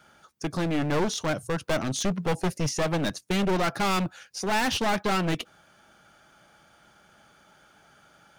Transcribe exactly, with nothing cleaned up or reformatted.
to claim your no sweat first bet on Super Bowl fifty-seven. That's FanDuel.com slash lockdown. Make